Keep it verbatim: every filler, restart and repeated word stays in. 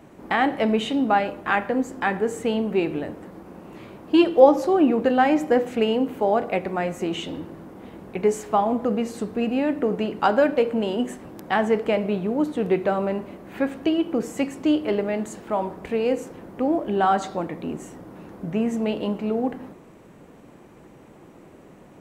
and emission by atoms at the same wavelength. He also utilized the flame for atomization. It is found to be superior to the other techniques as it can be used to determine fifty to sixty elements from trace to large quantities. These may include